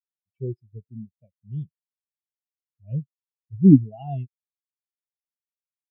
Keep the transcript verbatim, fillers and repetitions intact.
choices that didn't affect me, right? If we lie,